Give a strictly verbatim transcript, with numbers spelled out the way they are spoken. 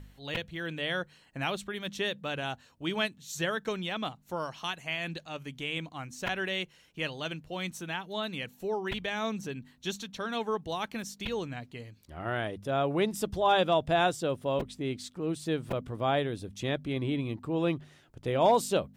layup here and there, and that was pretty much it. But uh, we went Zarek Onyema for our hot hand of the game on Saturday. He had eleven points in that one. He had four rebounds and just a turnover, a block, and a steal in that game. All right. Uh, Wind Supply of El Paso, folks, the exclusive uh, providers of Champion Heating and Cooling, but they also